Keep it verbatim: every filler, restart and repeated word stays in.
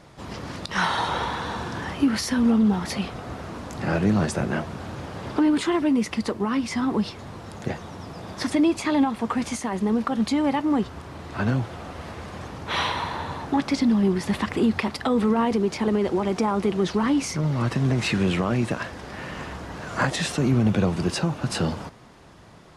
You were so wrong, Marty. I realise that now. I mean, we're trying to bring these kids up right, aren't we? Yeah. So if they need telling off or criticising, then we've got to do it, haven't we? I know. What did annoy me was the fact that you kept overriding me, telling me that what Adele did was right. No, I didn't think she was right. I, I just thought you went a bit over the top, that's all.